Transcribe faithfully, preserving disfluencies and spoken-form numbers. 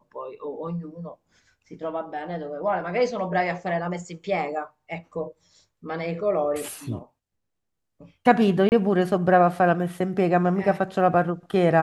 poi o- ognuno si trova bene dove vuole. Magari sono bravi a fare la messa in piega, ecco, ma nei colori Sì. no. Capito? Io pure sono brava a fare la messa in piega, ma mica Eh, faccio la parrucchiera.